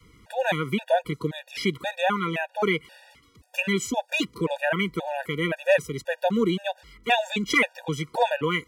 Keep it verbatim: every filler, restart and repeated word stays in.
ha vinto anche come Sheet, quindi è un allenatore che nel suo piccolo, chiaramente con una carriera diversa rispetto a Mourinho, è un vincente, così come lo è